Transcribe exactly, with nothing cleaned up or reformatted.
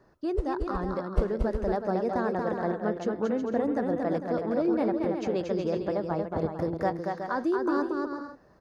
இந்த ஆண்டு குடும்பத்துல வயதானவர்கள் மற்றும் உடன் பிறந்தவர்களுக்கு உடல்நல பிரச்சனைகள் ஏற்பட வாய்ப்பு இருக்குங்க. அதே மாதிரி